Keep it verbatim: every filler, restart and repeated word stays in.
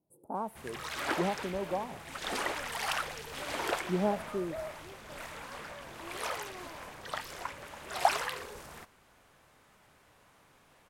passage, you have to know God. You have to